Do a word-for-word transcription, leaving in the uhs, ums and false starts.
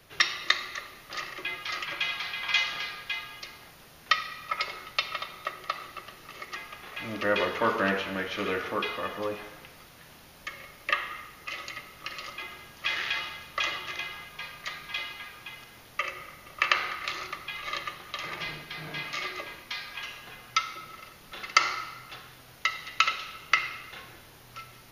We'll grab our torque wrench and make sure they're torqued properly.